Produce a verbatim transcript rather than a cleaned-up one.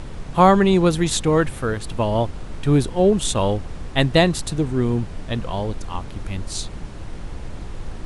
Harmony was restored first of all to his own soul, and thence to the room and all its occupants.